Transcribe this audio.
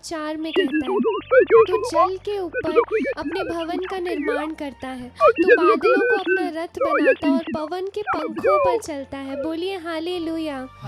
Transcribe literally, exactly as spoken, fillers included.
चार में कहता है, तो जल के ऊपर अपने भवन का निर्माण करता है, तो बादलों को अपना रथ बनाता और पवन के पंखों पर चलता है। बोलिए हालेलुया।